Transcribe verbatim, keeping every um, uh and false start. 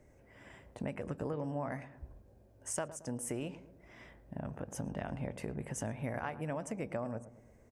to make it look a little more substancy. I'll put some down here too because I'm here. I, you know, once I get going with